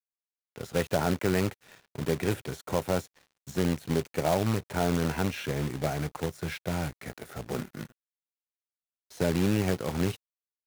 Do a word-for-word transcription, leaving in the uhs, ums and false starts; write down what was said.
Das rechte Handgelenk und der Griff des Koffers sind mit graumetallenen Handschellen über eine kurze Stahlkette verbunden. Salini hält auch nicht,